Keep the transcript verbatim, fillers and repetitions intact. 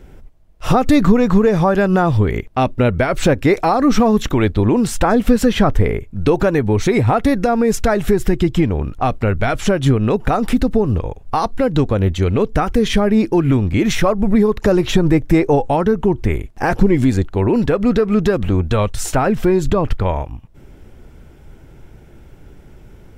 হাটে ঘুরে ঘুরে হয়রান না হয়ে আপনার ব্যবসাকে আরো সহজ করে তুলুন স্টাইলফেসের সাথে। দোকানে বসেই হাটের দামে স্টাইলফেস থেকে কিনুন আপনার ব্যবসার জন্য কাঙ্ক্ষিত পণ্য। আপনার দোকানের জন্য তাঁতের শাড়ি ও লুঙ্গির সর্ববৃহৎ কালেকশন দেখতে ও অর্ডার করতে এখনই ভিজিট করুন W W W dot স্টাইলফেস dot com.